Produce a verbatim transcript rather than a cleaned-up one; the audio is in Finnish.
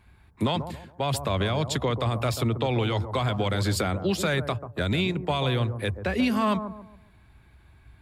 No, vastaavia otsikoitahan tässä nyt ollut jo kahden vuoden sisään useita ja niin paljon, että ihan